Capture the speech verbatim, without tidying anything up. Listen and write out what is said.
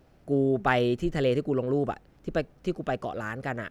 กูไปที่ทะเลที่กูลงรูปอะที่ไปที่กูไปเกาะล้านกันอะ